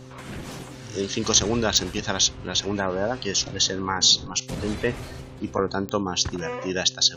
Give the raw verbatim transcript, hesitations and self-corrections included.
en cinco segundos empieza la, la segunda oleada, que suele ser más, más potente y por lo tanto más divertida esta segunda.